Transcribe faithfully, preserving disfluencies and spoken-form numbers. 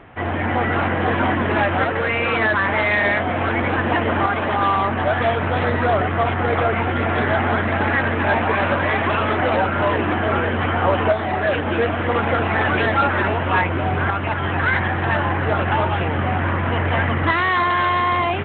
Way up there. Hi.